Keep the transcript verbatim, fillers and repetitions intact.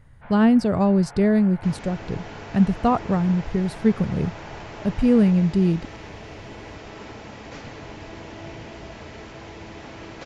Lines are always daringly constructed, and the thought rhyme appears frequently, appealing indeed.